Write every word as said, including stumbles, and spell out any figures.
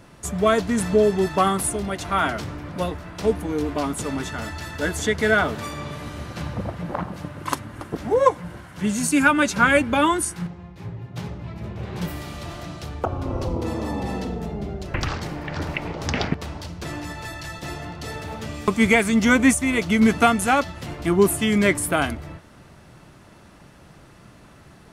So why this ball will bounce so much higher? Well, hopefully it will bounce so much higher. Let's check it out. Woo! Did you see how much higher it bounced? Hope you guys enjoyed this video. Give me a thumbs up and we'll see you next time.